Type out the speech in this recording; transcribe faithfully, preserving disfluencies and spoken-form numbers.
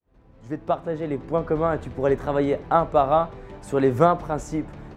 Je vais te partager les points communs et tu pourras les travailler un par un sur les vingt principes